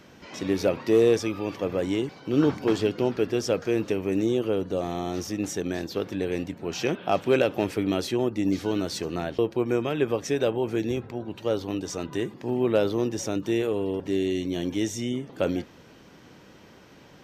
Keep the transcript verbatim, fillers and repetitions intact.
C'est les acteurs qui vont travailler. Nous nous projetons, peut-être ça peut intervenir dans une semaine, soit le lundi prochain, après la confirmation du niveau national. Premièrement, le vaccin est d'abord venu pour trois zones de santé. Pour la zone de santé de Nyangezi, Kamit.